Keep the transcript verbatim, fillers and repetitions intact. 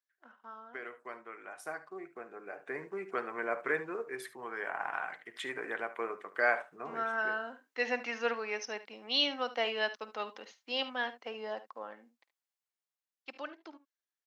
Ajá. Pero cuando la saco y cuando la tengo y cuando me la aprendo, es como de, ah, qué chido, ya la puedo tocar, ¿no? Este Ah, te sentís orgulloso de ti mismo, te ayuda con tu autoestima, te ayuda con que pone tu